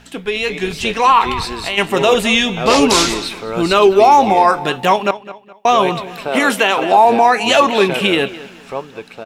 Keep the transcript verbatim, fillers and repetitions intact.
to be a Gucci Glock. And for those of you boomers who know Walmart but don't know phone, here's that Walmart yodeling kid.